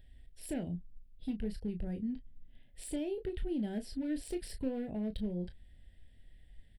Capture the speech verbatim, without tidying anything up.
So, he briskly brightened, say between us we're six score all told.